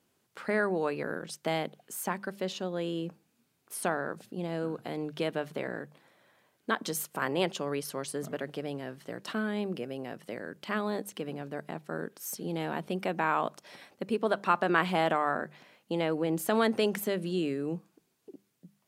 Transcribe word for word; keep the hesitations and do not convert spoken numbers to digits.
prayer warriors that sacrificially serve, you know, and give of their, not just financial resources, but are giving of their time, giving of their talents, giving of their efforts. You know, I think about the people that pop in my head are, you know, when someone thinks of you,